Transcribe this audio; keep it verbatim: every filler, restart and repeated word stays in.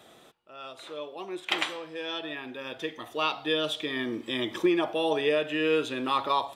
Uh, so I'm just going to go ahead and uh, take my flap disc and, and clean up all the edges and knock off